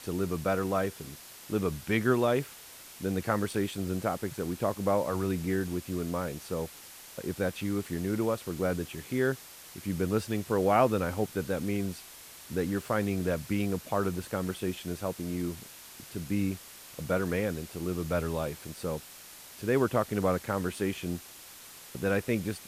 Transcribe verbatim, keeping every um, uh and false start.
to live a better life and live a bigger life, then the conversations and topics that we talk about are really geared with you in mind. So if that's you, if you're new to us, we're glad that you're here. If you've been listening for a while, then I hope that that means that you're finding that being a part of this conversation is helping you to be a better man and to live a better life. And so today we're talking about a conversation that I think just